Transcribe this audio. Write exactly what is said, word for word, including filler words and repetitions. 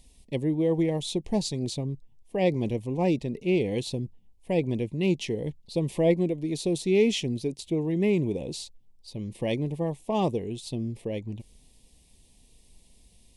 Everywhere we are suppressing some fragment of light and air, some fragment of nature, some fragment of the associations that still remain with us, some fragment of our fathers, some fragment of